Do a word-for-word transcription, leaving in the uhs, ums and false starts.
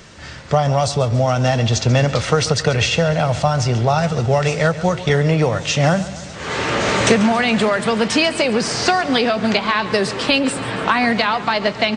Brian Ross will have more on that in just a minute, but first let's go to Sharon Alfonsi live at LaGuardia Airport here in New York. Sharon? Good morning, George. Well, the T S A was certainly hoping to have those kinks ironed out by the Thanksgiving